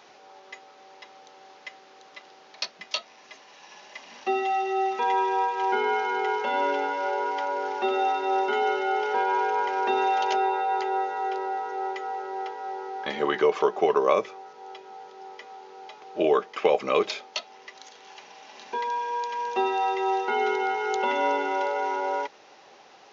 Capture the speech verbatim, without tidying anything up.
And here we go for a quarter of, or twelve notes.